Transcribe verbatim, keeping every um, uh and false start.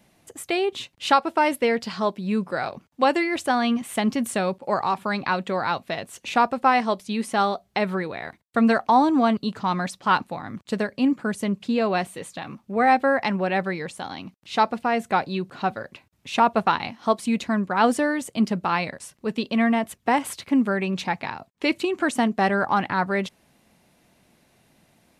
stage, Shopify's there to help you grow. Whether you're selling scented soap or offering outdoor outfits, Shopify helps you sell everywhere. From their all-in-one e-commerce platform to their in-person P O S system, wherever and whatever you're selling, Shopify's got you covered. Shopify helps you turn browsers into buyers with the internet's best converting checkout. fifteen percent better on average.